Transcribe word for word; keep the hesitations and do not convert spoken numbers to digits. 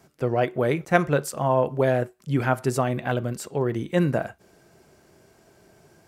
the right way. Templates are where you have design elements already in there.